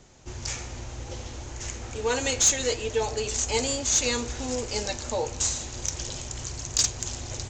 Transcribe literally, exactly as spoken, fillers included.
You want to make sure that you don't leave any shampoo in the coat.